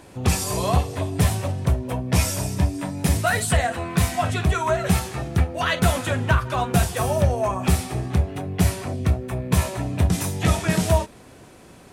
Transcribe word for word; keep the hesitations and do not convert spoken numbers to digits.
They said, what you doing? Why don't you knock on the door?